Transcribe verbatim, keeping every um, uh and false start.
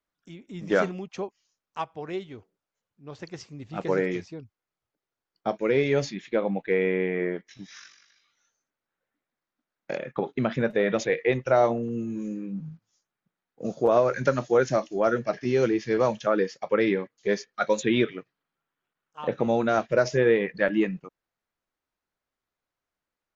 Y, y dicen ya. mucho a por ello. No sé qué significa A por esa ello. expresión. A por ello significa como que, eh, como- imagínate, no sé, entra un, un jugador, entran los jugadores a jugar un partido y le dice, vamos chavales, a por ello, que es a conseguirlo. Ah, Es ok. como una frase de, de aliento.